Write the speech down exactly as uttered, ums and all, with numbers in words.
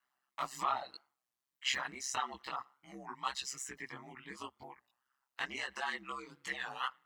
אבל כשאני שם אותה מול מנצ'סטר סיטי ומול ליברפול, אני עדיין לא יודע